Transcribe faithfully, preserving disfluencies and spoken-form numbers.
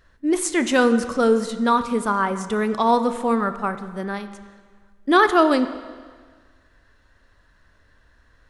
Mister Jones closed not his eyes during all the former part of the night, not owing